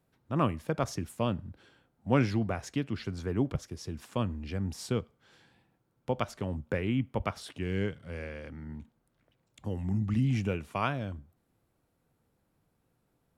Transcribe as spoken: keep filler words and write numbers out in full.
Non, non, il le fait parce que c'est le fun. Moi, je joue au basket ou je fais du vélo parce que c'est le fun. J'aime ça. Pas parce qu'on me paye, pas parce que euh, on m'oblige de le faire.